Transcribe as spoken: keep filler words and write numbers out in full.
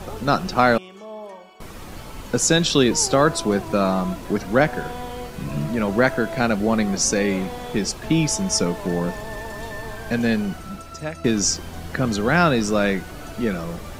Not entirely. Essentially, it starts with um, with Wrecker. Mm-hmm. You know, Wrecker kind of wanting to say his piece and so forth, and then Tech is comes around. He's like, you know,